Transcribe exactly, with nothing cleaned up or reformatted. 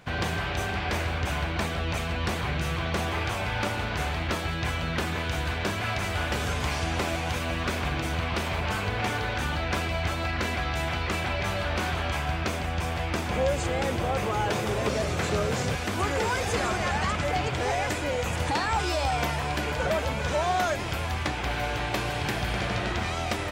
Busch and Budweiser, they get the choice. We're going to on our backstage passes. Hell yeah! That's fun!